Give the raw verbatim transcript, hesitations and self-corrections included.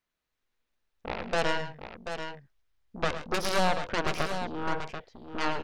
Alright, better, alright, better. But this is all pretty much up to you.